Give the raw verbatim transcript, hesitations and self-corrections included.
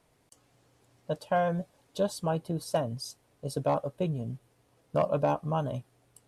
The term "just my two cents" is about opinion, not about money.